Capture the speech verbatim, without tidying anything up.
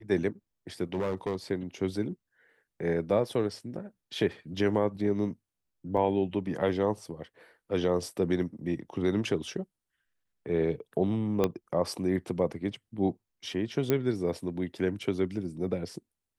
Gidelim. İşte Duman konserini çözelim. Ee, daha sonrasında şey Cem Adrian'ın bağlı olduğu bir ajans var. Ajansta benim bir kuzenim çalışıyor. Ee, onunla aslında irtibata geçip bu şeyi çözebiliriz aslında. Bu ikilemi çözebiliriz. Ne dersin?